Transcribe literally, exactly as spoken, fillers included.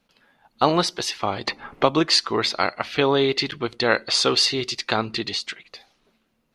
Unless specified, public schools are affiliated with their associated county district.